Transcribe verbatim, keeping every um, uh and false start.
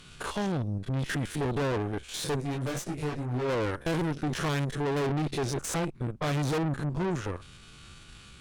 Calm, Dmitry Fyodorovich, said the investigating lawyer, evidently trying to allay Mitya's excitement by his own composure.